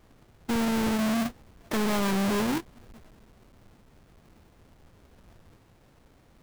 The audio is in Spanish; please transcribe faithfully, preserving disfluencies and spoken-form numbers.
¿Está grabando?